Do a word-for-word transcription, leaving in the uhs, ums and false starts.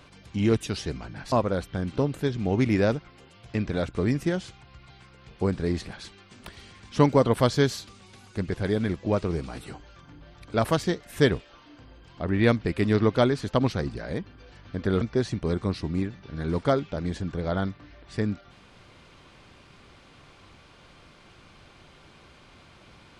y ocho semanas. No habrá hasta entonces movilidad entre las provincias o entre islas. Son cuatro fases que empezarían el cuatro de mayo. La fase cero. Abrirían pequeños locales, estamos ahí ya, ¿eh? Entre los antes sin poder consumir en el local, también se entregarán... Se